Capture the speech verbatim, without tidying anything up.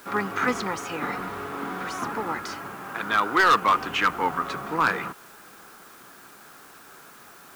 Bring prisoners here. For sport. And now we're about to jump over to play.